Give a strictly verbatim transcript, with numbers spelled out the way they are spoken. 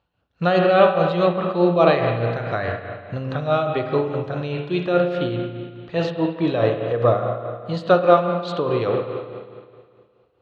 नायग्रा अनजिमाफोरखौ बारायहोनो थाखाय नोंथाङा बेखौ नोंथांनि टुइटार फीड, फेसबुक बिलाइ एबा इनस्टाग्राम स्टोरियाव